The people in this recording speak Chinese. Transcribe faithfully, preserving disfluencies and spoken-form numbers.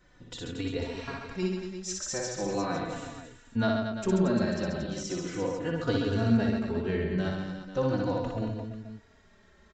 To lead a happy, successful life。那中文来讲的意思就是说，任何一个在美国的人呢，都能够通